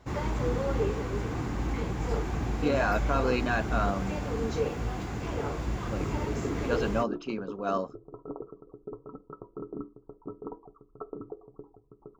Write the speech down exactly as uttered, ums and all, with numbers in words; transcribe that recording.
Yeah, probably not, um, like, he doesn't know the team as well.